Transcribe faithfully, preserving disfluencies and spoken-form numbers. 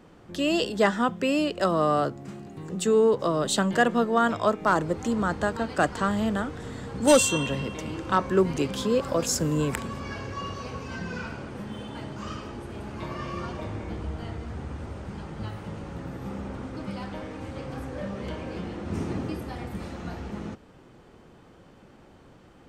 कि यहाँ पे जो शंकर भगवान और पार्वती माता का कथा है ना, वो सुन रहे थे। आप लोग देखिए और सुनिए भी।